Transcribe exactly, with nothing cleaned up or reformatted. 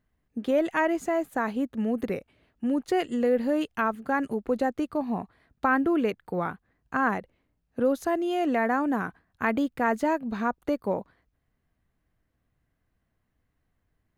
ᱜᱮᱞᱟᱨᱮᱥᱟᱭ ᱥᱟᱹᱦᱤᱛ ᱢᱩᱫᱽᱨᱮ ᱢᱩᱪᱟᱹᱫ ᱞᱟᱹᱲᱦᱟᱹᱭ ᱟᱯᱷᱜᱟᱱ ᱩᱯᱚᱡᱟᱹᱛᱤ ᱠᱚᱦᱚᱸ ᱯᱟᱹᱰᱩ ᱞᱮᱫ ᱠᱚᱣᱟ ᱟᱨ ᱨᱳᱥᱟᱱᱤᱭᱟ ᱞᱟᱲᱟᱣᱱᱟ ᱟᱹᱰᱤ ᱠᱟᱡᱟᱠ ᱵᱷᱟᱵᱽ ᱛᱮᱠᱚ